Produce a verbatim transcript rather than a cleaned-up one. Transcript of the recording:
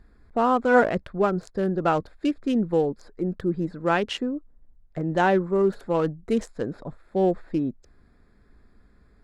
Father at once turned about fifteen volts into his right shoe, and I rose for a distance of four feet.